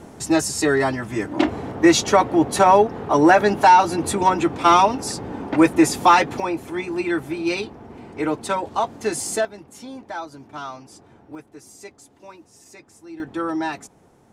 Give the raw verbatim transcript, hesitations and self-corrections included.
it's necessary on your vehicle. This truck will tow eleven thousand two hundred pounds with this five point three liter V eight. It'll tow up to seventeen thousand pounds with the six point six liter Duramax